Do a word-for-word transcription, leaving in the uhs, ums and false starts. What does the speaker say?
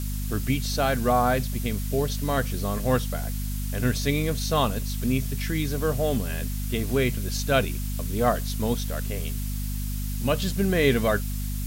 Her beachside rides became forced marches on horseback, and her singing of sonnets beneath the trees of her homeland gave way to the study of the arts most arcane. Much has been made of our